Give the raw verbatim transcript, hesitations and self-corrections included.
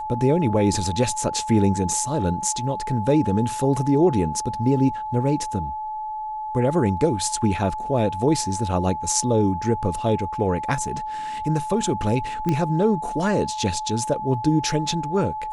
but the only ways to suggest such feelings in silence do not convey them in full to the audience, but merely narrate them. Wherever in ghosts we have quiet voices that are like the slow drip of hydrochloric acid, in the photoplay we have no quiet gestures that will do trenchant work.